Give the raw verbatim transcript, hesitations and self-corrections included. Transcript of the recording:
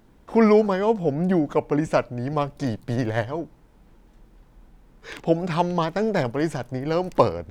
คุณรู้ไหมว่าผมอยู่กับบริษัทนี้มากี่ปีแล้วผมทำมาตั้งแต่บริษัทนี้เริ่มเปิด